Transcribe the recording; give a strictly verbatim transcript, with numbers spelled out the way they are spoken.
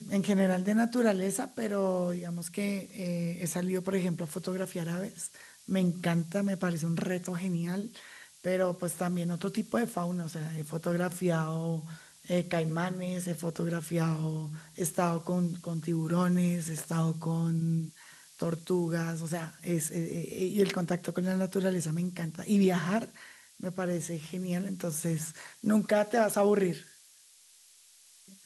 en general de naturaleza, pero digamos que eh, he salido, por ejemplo, a fotografiar aves. Me encanta, me parece un reto genial, pero pues también otro tipo de fauna, o sea, he fotografiado eh, caimanes, he fotografiado, he estado con, con tiburones, he estado con tortugas, o sea, es, eh, eh, y el contacto con la naturaleza me encanta. Y viajar me parece genial, entonces nunca te vas a aburrir.